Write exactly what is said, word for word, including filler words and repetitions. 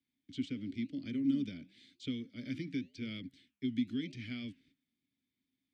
Six or seven people? I don't know that. So I, I think that uh, it would be great to have